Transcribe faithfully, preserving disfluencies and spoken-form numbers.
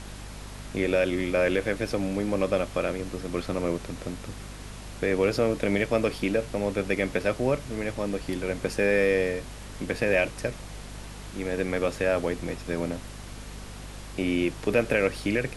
Y la, la del F F son muy monótonas para mí, entonces por eso no me gustan tanto. Eh, por eso terminé jugando Healer, como desde que empecé a jugar, terminé jugando Healer. Empecé de, empecé de Archer y me, me pasé a White Mage de buena. Y puta, entre los Healers